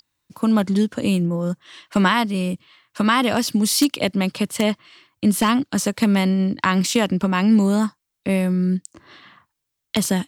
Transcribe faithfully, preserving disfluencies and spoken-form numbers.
kun måtte lyde på en måde. For mig er det, for mig er det også musik, at man kan tage en sang, og så kan man arrangere den på mange måder. Øhm, altså,